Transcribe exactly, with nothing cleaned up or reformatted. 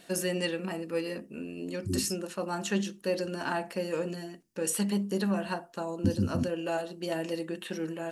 Özenirim hani böyle m, yurt dışında falan çocuklarını arkaya öne böyle sepetleri var, hatta onların alırlar bir yerlere götürürler.